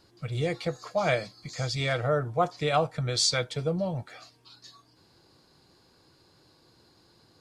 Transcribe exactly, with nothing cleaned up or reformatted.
But he had kept quiet because he had heard what the alchemist said to the monk.